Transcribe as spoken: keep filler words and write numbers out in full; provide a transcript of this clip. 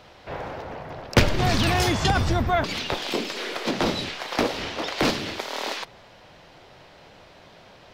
There's an enemy shock trooper!